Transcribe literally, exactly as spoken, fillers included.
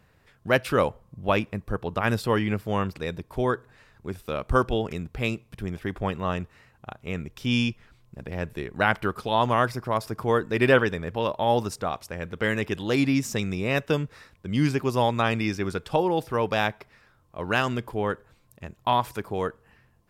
Retro, white and purple dinosaur uniforms. They had the court with uh, purple in the paint between the three-point line uh, and the key. And they had the raptor claw marks across the court. They did everything. They pulled out all the stops. They had the bare naked ladies sing the anthem. The music was all nineties. It was a total throwback around the court and off the court.